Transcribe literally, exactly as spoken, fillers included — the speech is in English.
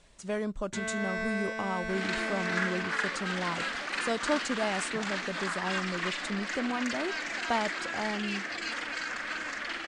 It's very important to know who you are, where you're from, and where you fit in life. So till today, I still have the desire and the wish to meet them one day. But um,